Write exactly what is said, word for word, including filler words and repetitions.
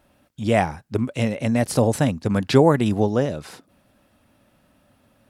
Yeah, the and, and that's the whole thing. The majority will live.